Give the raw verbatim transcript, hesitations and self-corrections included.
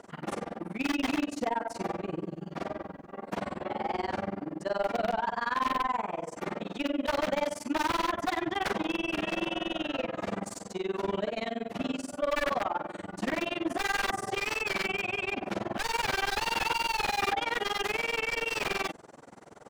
reach out to me, and other eyes, you know they're small tenderly, still in peaceful dreams I see. Oh,